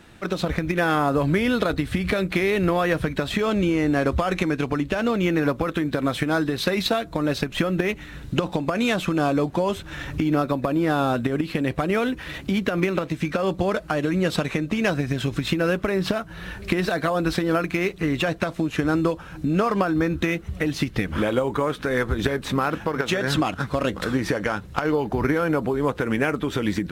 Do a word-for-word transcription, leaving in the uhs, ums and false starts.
Puertos Argentina dos mil ratifican que no hay afectación ni en Aeroparque Metropolitano ni en el Aeropuerto Internacional de Ezeiza, con la excepción de dos compañías, una low cost y una compañía de origen español, y también ratificado por Aerolíneas Argentinas desde su oficina de prensa, que es, acaban de señalar que eh, ya está funcionando normalmente el sistema. La low cost es JetSmart, porque JetSmart, correcto. Dice acá, algo ocurrió y no pudimos terminar tu solicitud.